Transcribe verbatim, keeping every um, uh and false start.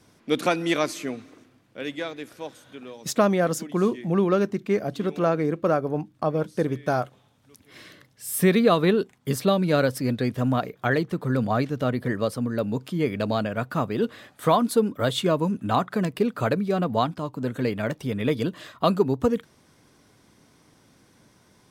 notre admiration à l'égard des forces de l'ordre. இஸ்லாமிய அரசு குழு முழு உலகத்திற்கே அச்சுறுத்தலாக இருப்பதாகவும் அவர் தெரிவித்தார். சிரியாவில் இஸ்லாமிய அரசு என்று தம்மாய் அழைத்துக் கொள்ளும் ஆயுததாரிகள் வசமுள்ள முக்கிய இடமான ரக்காவில் பிரான்சும் ரஷ்யாவும் நாட்கணக்கில் கடுமையான வான் தாக்குதல்களை நடத்திய நிலையில் அங்கு முப்பது